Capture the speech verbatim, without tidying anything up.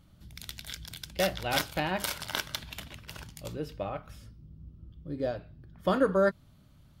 Okay, last pack of this box. We got Funderburk.